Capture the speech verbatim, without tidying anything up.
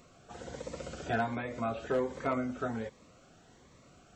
and I make my stroke coming from it.